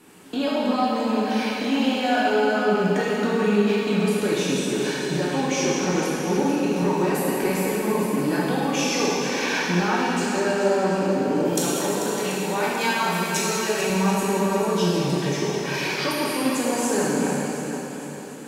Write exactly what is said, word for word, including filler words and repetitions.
і обладнанням, і території, і безпечністю. Для того, щоб провести пологи і провести кесарів розтин. Для того, щоб навіть е, проводити лікування в відділенні реанімації новонароджених діточок. Що стосується населення,